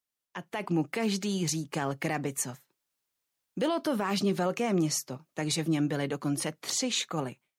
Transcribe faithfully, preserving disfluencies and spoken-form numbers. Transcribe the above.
A tak mu každý říkal Krabicov. Bylo to vážně velké město, takže v něm byly dokonce tři školy.